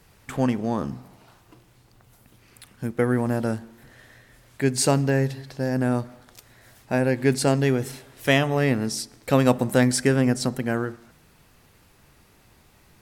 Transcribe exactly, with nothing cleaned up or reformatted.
twenty-one. Hope everyone had a good Sunday today. I know I had a good Sunday with family, and it's coming up on Thanksgiving. It's something I re-